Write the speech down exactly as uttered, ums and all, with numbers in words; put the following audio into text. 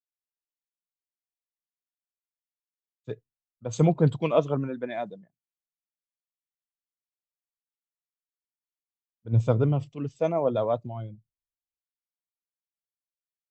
ف بس ممكن تكون أصغر من البني آدم يعني. بنستخدمها في طول السنة والّا أوقات معيّنة؟